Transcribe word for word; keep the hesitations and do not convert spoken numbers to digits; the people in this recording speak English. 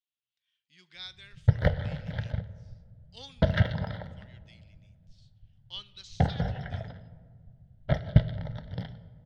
You gather for your daily needs. Only for your daily needs. On the Saturday,